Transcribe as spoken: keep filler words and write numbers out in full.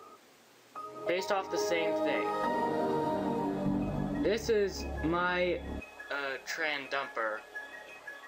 based off the same thing. This is my uh, Tran dumper.